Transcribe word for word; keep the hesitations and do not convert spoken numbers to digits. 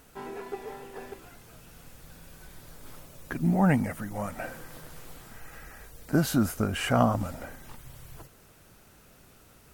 Good morning, everyone. This is the shaman.